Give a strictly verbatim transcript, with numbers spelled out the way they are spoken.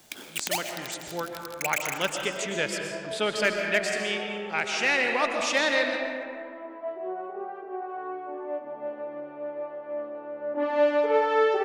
Thank you so much for your support, watching. Let's get to this. I'm so excited. Next to me, uh, Shannon. Welcome, Shannon.